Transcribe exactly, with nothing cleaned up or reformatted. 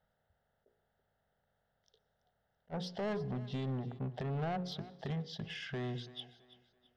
Поставь будильник на тринадцать тридцать шесть.